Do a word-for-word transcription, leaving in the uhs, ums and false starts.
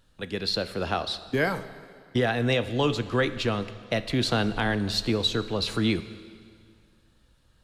to get a set for the house. Yeah. Yeah, and they have loads of great junk at Tucson Iron and Steel Surplus for you.